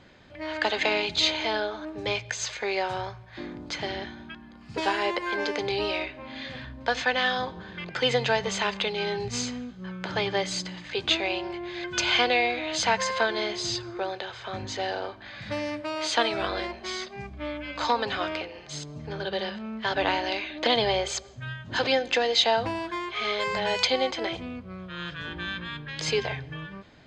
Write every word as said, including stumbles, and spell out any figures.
I've got a very chill mix for y'all to vibe into the new year. But for now, please enjoy this afternoon's playlist featuring tenor saxophonist Roland Alfonso, Sonny Rollins, Coleman Hawkins, and a little bit of Albert Ayler. But anyways, hope you enjoy the show, and uh, tune in tonight. See you there.